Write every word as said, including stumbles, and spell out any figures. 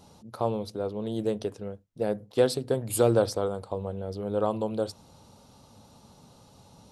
kalmaması lazım. Onu iyi denk getirme. Yani gerçekten güzel derslerden kalman lazım. Öyle random ders